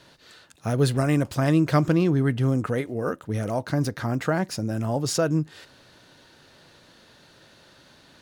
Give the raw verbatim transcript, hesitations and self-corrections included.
I was running a planning company. We were doing great work. We had all kinds of contracts. And then all of a sudden,